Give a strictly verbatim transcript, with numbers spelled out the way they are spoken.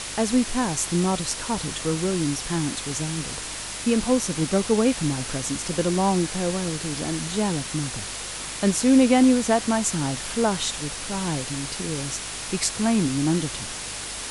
As we passed the modest cottage where William's parents resided, he impulsively broke away from my presence to bid a long farewell to his angelic mother, and soon again he was at my side, flushed with pride and tears, exclaiming in undertones,